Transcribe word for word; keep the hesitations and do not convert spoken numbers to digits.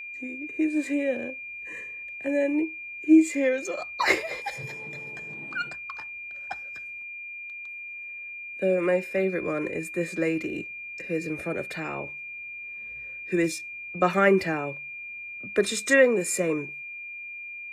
He, he's here. And then he's here as well. Though my favourite one is this lady who is in front of Tao, who is behind Tao, but just doing the same